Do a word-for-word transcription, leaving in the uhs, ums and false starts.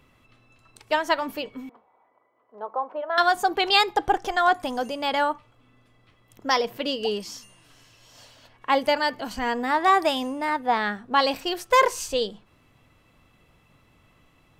Vamos a confirmar. No confirmamos un pimiento porque no tengo dinero. Vale, frigis. Alternativo, o sea, nada de nada. Vale, hipster sí.